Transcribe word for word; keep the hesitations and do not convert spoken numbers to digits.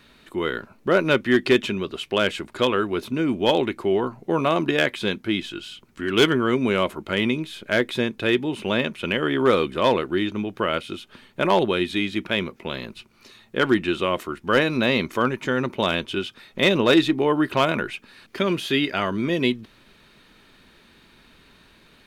Square. Brighten up your kitchen with a splash of color with new wall decor or Nomdi accent pieces. For your living room, we offer paintings, accent tables, lamps, and area rugs, all at reasonable prices and always easy payment plans. Everidge's offers brand name furniture and appliances and La-Z-Boy recliners. Come see our many